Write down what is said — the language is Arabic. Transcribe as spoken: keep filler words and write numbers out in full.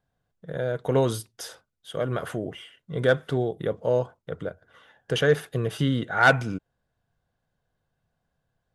كلوزد، سؤال مقفول، اجابته يا باه يا بلا. انت شايف ان في عدل